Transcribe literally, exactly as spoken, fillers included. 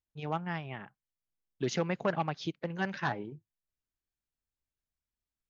งี้ว่าไงอ่ะหรือเชลไม่ควรเอามาคิดเป็นเงื่อนไข